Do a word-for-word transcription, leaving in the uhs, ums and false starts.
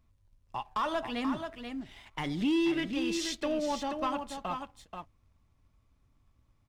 Og alle glemmer, at livet det er stort og godt og